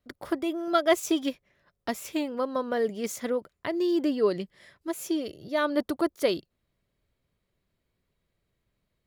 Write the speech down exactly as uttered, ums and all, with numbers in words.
ꯈꯨꯗꯤꯡꯃꯛ ꯑꯁꯤꯒꯤ ꯑꯁꯦꯡꯕ ꯃꯃꯜꯒꯤ ꯁꯔꯨꯛ ꯑꯅꯤꯗ ꯌꯣꯜꯂꯤ꯫ ꯃꯁꯤ ꯌꯥꯝꯅ ꯇꯨꯀꯠꯆꯩ꯫